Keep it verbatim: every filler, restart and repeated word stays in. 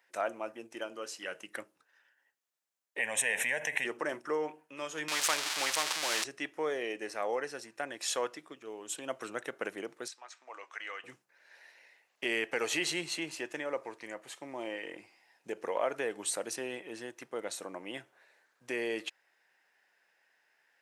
tal, más bien tirando asiática. Eh, no sé, fíjate que yo, por ejemplo, no soy muy fan, muy fan como de ese tipo de, de sabores así tan exóticos. Yo soy una persona que prefiere pues más como lo criollo. Eh, pero sí, sí, sí, sí he tenido la oportunidad pues como de, de probar, de degustar ese, ese tipo de gastronomía. De hecho,